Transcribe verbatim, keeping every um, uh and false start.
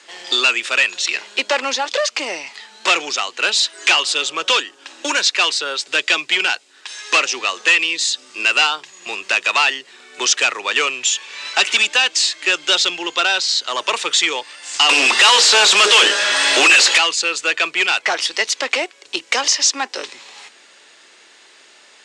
La diferència. I per nosaltres què? Per vosaltres, calces Matoll. Unes calces de campionat. Per jugar al tennis, nedar, muntar a cavall, buscar rovellons... Activitats que desenvoluparàs a la perfecció amb calces Matoll. Unes calces de campionat. Calçotets Paquet i calces Matoll.